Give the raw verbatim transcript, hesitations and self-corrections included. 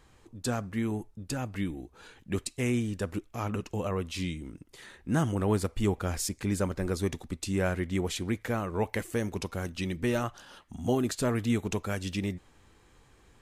w w w dot a w r dot org. Naam, unaweza pia ukasikiliza matangazo yetu kupitia redio wa shirika Rock F M kutoka jijini Mbeya, Morning Star Radio kutoka jijini